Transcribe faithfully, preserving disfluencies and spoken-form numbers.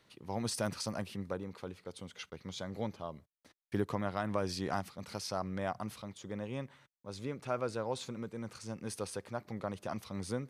warum ist der interessant eigentlich bei dir im Qualifikationsgespräch? Muss ja einen Grund haben. Viele kommen ja rein, weil sie einfach Interesse haben, mehr Anfragen zu generieren. Was wir teilweise herausfinden mit den Interessenten ist, dass der Knackpunkt gar nicht die Anfragen sind,